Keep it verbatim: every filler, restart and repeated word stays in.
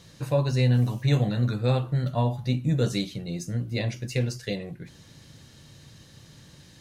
Zu vorgesehenen Gruppierungen gehörten auch die Überseechinesen, die ein spezielles Training durchführten.